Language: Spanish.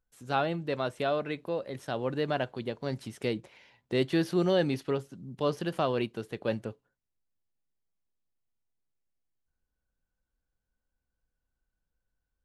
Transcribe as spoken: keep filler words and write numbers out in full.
Saben demasiado rico el sabor de maracuyá con el cheesecake. De hecho, es uno de mis pros- postres favoritos, te cuento.